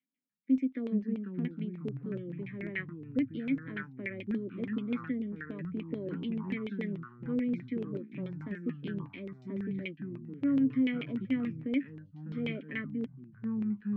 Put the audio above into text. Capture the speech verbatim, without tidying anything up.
Visitor will probably Google Vihara, which is aspired to destination for people in Parisian tourist to look for sightseeing and sightseeing. From Thai Airways, they are built